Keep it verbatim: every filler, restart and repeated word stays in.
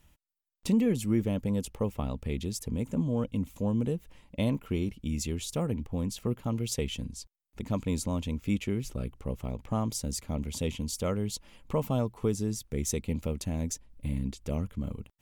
Tinder is revamping its profile pages to make them more informative and create easier starting points for conversations. The company is launching features like profile prompts as conversation starters, profile quizzes, basic info tags, and dark mode.